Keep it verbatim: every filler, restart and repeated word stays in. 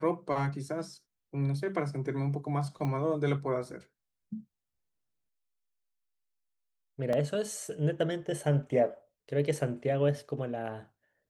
ropa, quizás, no sé, para sentirme un poco más cómodo, ¿dónde lo puedo hacer? Mira, eso es netamente Santiago. Creo que Santiago es como la,